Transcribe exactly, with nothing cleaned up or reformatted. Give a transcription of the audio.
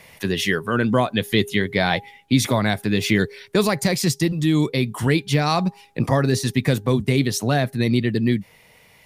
for this year. Vernon brought in a fifth-year guy. He's gone after this year. Feels like Texas didn't do a great job, and part of this is because Bo Davis left, and they needed a new